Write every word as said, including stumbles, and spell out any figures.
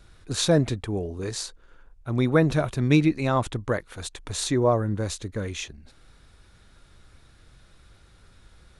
assented to all this, and we went out immediately after breakfast to pursue our investigations.